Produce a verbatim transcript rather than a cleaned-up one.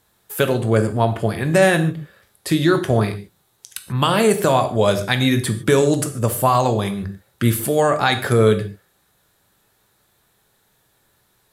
fiddled with at one point. And then, to your point, my thought was I needed to build the following before I could